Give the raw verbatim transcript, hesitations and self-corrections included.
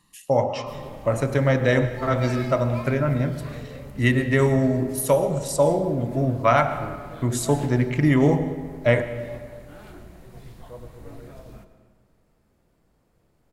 forte. Para você ter uma ideia, uma vez ele estava num treinamento e ele deu só, o- só o, o vácuo que o sopro dele criou. É,